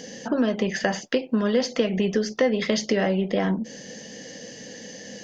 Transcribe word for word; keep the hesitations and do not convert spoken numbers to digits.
Emakumetik zazpik molestiak dituzte digestioa egitean.